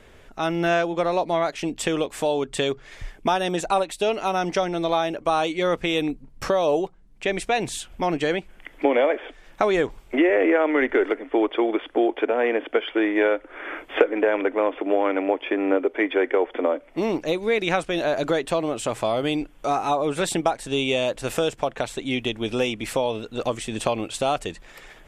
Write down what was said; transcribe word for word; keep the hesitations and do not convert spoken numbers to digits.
And uh, we've got a lot more action to look forward to. My name is Alex Dunn, and I'm joined on the line by European pro Jamie Spence. Morning, Jamie. Morning, Alex. How are you? Yeah, yeah, I'm really good. Looking forward to all the sport today, and especially uh, settling down with a glass of wine and watching uh, the P G A Golf tonight. Mm, it really has been a, a great tournament so far. I mean, uh, I was listening back to the uh, to the first podcast that you did with Lee before, the, obviously, the tournament started.